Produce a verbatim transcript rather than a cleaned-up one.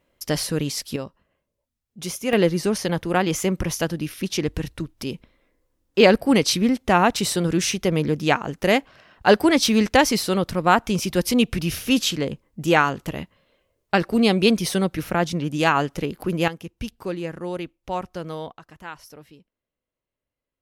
Stesso rischio. Gestire le risorse naturali è sempre stato difficile per tutti e alcune civiltà ci sono riuscite meglio di altre, alcune civiltà si sono trovate in situazioni più difficili di altre. Alcuni ambienti sono più fragili di altri, quindi anche piccoli errori portano a catastrofi.